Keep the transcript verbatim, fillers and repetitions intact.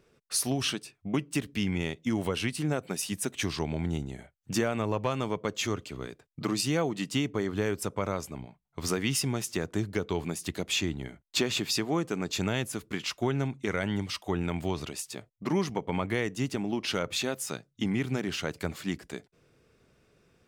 Слушать, быть терпимее и уважительно относиться к чужому мнению. Диана Лобанова подчеркивает, друзья у детей появляются по-разному, в зависимости от их готовности к общению. Чаще всего это начинается в предшкольном и раннем школьном возрасте. Дружба помогает детям лучше общаться и мирно решать конфликты.